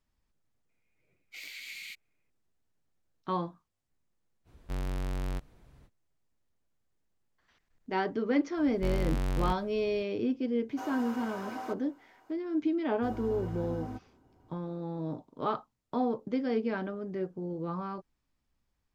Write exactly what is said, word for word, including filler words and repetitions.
어, 나도 맨 처음에는 왕의 일기를 필사하는 사람을 했거든. 왜냐면 비밀 알아도 뭐, 어, 와, 어, 내가 얘기 안 하면 되고, 왕하고